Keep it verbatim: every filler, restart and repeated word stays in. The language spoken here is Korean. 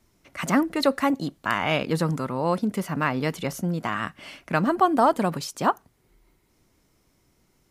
가장 뾰족한 이빨, 이 정도로 힌트 삼아 알려드렸습니다. 그럼 한 번 더 들어보시죠.